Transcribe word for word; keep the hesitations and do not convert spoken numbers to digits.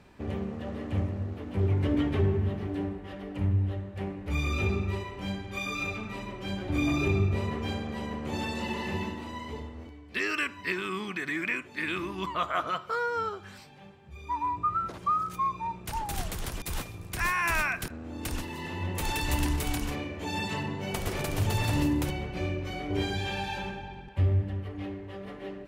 Do-do-do-do-do-do. Ah!